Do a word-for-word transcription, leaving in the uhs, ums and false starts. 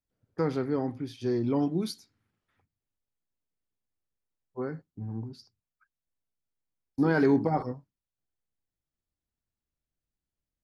Putain, j'avais en plus, j'avais langouste. Ouais, une langouste. Non, il y a léopard, hein.